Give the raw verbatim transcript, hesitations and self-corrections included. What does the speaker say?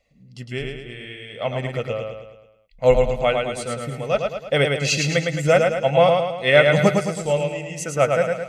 gibi e, Amerika'da Avrupa'da faaliyet gösteren firmalar. Evet, evet pişirmek güzel ama eğer domatesin soğanın iyi değilse zaten